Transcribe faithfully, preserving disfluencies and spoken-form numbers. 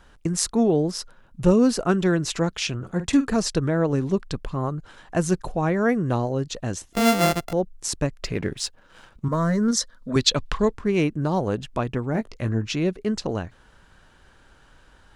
In schools, those under instruction are too customarily looked upon as acquiring knowledge as theoretical spectators, minds which appropriate knowledge by direct energy of intellect.